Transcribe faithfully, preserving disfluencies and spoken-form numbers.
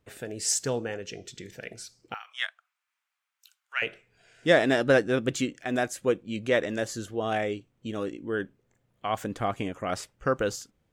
and he's still managing to do things. Um, yeah. Right. Yeah. And, uh, but, but you, and that's what you get. And this is why, you know, we're often talking across purpose